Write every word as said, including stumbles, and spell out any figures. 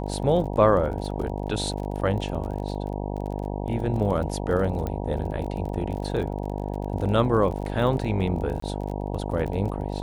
Small boroughs were disfranchised even more unsparingly than in eighteen thirty-two, and the number of county members was greatly increased.